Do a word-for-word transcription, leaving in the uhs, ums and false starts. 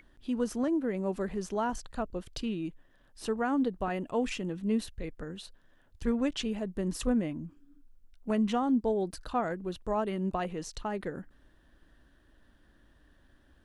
He was lingering over his last cup of tea, surrounded by an ocean of newspapers, through which he had been swimming, when John Bold's card was brought in by his tiger.